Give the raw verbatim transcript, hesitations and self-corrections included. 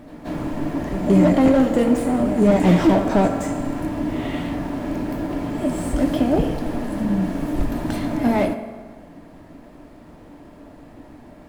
Yeah, I love them so. Yeah, and hot pot. Yes, okay. Mm. All right.